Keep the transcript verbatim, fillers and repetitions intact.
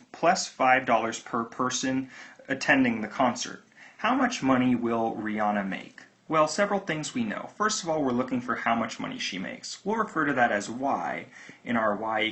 plus five dollars per person attending the concert. How much money will Rihanna make? Well, several things we know. First of all, we're looking for how much money she makes. We'll refer to that as Y in our Y